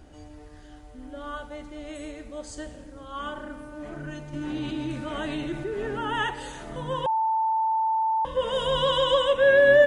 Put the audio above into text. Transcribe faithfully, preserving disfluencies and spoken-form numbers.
La vedevo serrar furtiva il piede.